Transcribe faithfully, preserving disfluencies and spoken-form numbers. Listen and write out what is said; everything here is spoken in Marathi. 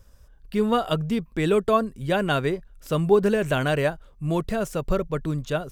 किंवा अगदी पेलोटॉन या नावे संबोधल्या जाणाऱ्या मोठ्या सफरपटूंच्या